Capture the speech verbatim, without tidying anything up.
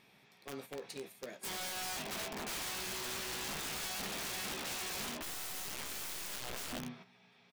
on the fourteenth fret.